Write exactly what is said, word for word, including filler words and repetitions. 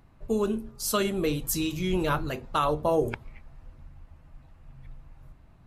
般雖未至於壓力爆煲